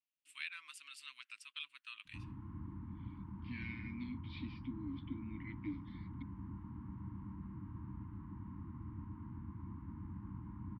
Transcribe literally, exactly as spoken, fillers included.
Fuera, más o menos una vuelta al Zócalo fue todo lo que hice. Ya, no, pues sí, estuvo, estuvo muy rápido.